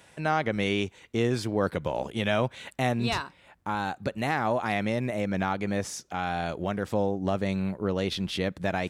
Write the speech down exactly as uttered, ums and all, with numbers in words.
monogamy is workable, you know? And yeah. Uh, but now I am in a monogamous, uh, wonderful, loving relationship that I